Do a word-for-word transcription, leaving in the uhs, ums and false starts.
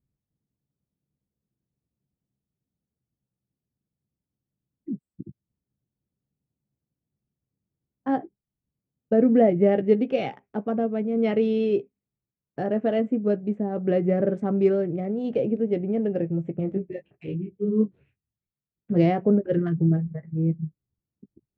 Eee, baru belajar jadi kayak, apa namanya, nyari, eee, referensi buat bisa belajar sambil nyanyi kayak gitu jadinya dengerin musiknya juga kayak gitu. Makanya aku dengerin lagu Mandarin.